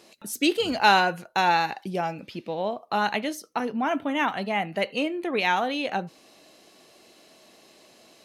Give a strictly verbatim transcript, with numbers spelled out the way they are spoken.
Speaking of uh, young people, uh, I just I want to point out again that in the reality of